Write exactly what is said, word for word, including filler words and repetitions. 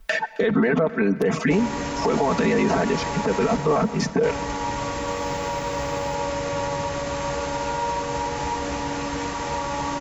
El primer papel de Flynn fue cuando tenía diez años, interpretando a míster